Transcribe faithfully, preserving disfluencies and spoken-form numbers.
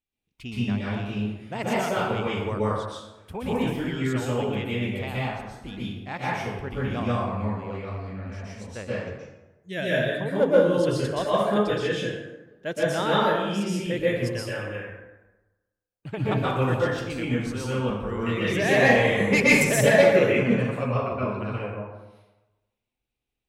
T nineteen. That's, That's not the way it works. works. twenty-three years old and getting a cast is actually pretty, pretty young, young normally on the international stage. stage. Yeah, yeah Copa was a tough competition. That's, That's not, not easy pickings down, down there. Not when Argentina, Brazil, and Peru. Exactly. Exactly.